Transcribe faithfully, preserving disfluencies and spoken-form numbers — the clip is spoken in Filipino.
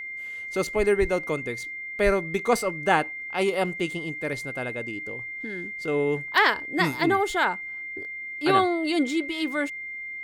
So, spoiler without context. Pero because of that, I am taking interest na talaga dito. Hmm. So, ah, na, mm-mm. ano ko siya? Yung, ano? Yung G B A version,